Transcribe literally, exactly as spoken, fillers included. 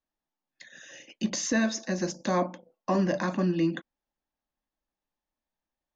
It serves as a stop on the Avonlink